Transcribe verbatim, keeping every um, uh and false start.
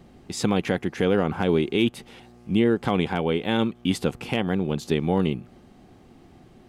a semi-tractor trailer on Highway eight near County Highway M east of Cameron Wednesday morning.